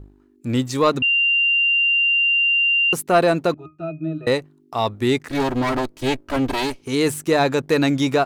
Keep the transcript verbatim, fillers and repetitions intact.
ನಿಜ್ವಾದ್ ಅಂತ ಗೊತ್ತಾದ್ಮೇಲೆ ಆ ಬೇಕ್ರಿಯೋರ್ ಮಾಡೋ ಕೇಕ್ ಕಂಡ್ರೆ ಹೇಸ್ಗೆ ಆಗತ್ತೆ ನಂಗೀಗ.